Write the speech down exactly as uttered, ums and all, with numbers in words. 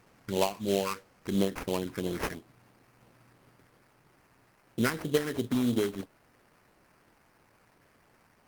and a lot more dimensional information. The ninth advantage of beam gauges